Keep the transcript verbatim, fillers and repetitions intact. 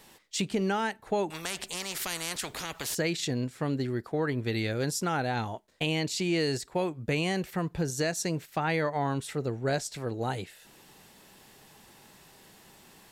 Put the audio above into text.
She cannot, quote, make any financial compensation from the recording video. It's not out. And she is, quote, banned from possessing firearms for the rest of her life.